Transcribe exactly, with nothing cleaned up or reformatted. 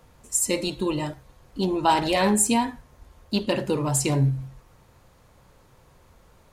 Se titula "Invariancia y perturbación".